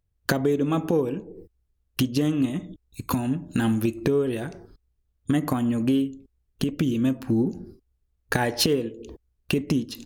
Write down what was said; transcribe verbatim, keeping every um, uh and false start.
Kabedo mapol kijenge i kom nam Victoria me konyogi ki pii me pur kacel ki tic